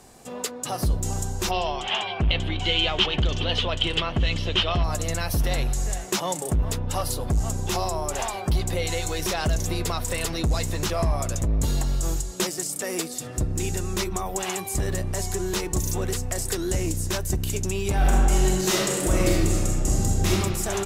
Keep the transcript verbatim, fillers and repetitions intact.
Hustle hard. Every day I wake up blessed, so I give my thanks to God. And I stay humble, hustle hard. Get paid eight ways, gotta feed my family, wife and daughter. Uh, it's a stage, need to make my way into the Escalade before this escalates. About to kick me out in the waves. You don't tell